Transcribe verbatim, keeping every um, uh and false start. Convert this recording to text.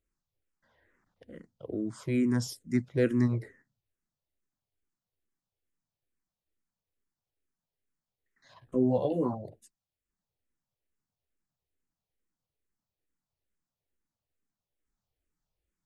وفي ناس ديب ليرنينج. هو اه